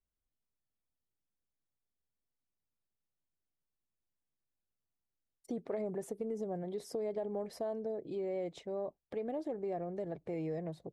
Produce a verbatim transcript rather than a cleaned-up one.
Sí, por ejemplo, este fin de semana yo estoy allá almorzando y de hecho, primero se olvidaron del pedido de nosotros.